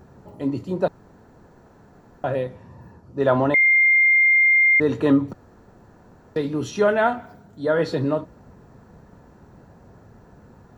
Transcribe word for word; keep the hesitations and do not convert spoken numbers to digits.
en distintas de, de la moneda, del que se ilusiona y a veces no